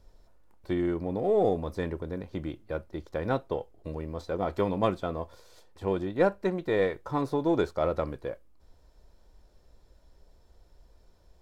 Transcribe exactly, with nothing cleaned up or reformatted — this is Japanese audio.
というものを、まあ、全力でね日々やっていきたいなと思いましたが、今日のまるちゃんの表示やってみて感想どうですか？改めて。